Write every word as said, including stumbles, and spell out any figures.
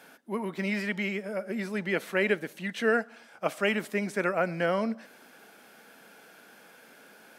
We can easily be, uh, easily be afraid of the future, afraid of things that are unknown.